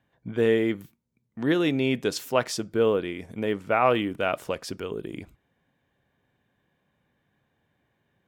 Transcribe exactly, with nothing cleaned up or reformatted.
they really need this flexibility, and they value that flexibility.